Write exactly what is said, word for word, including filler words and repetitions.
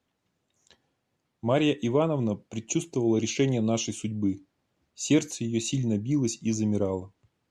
Марья Ивановна предчувствовала решение нашей судьбы; сердце ее сильно билось и замирало.